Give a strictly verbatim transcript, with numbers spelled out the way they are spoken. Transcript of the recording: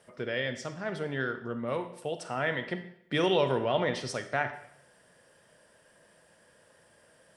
today. And sometimes when you're remote full time, it can be a little overwhelming. It's just like back